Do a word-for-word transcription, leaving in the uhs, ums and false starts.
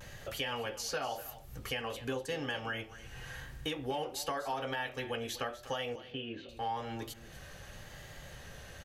the piano itself, the piano's built-in memory, it won't start automatically when you start playing keys on the key.